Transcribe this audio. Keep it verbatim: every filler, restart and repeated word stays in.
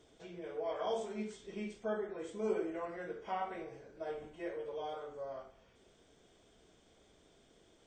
heating in water. Also heats, heats perfectly smooth. You don't hear the popping like you get with a lot of uh,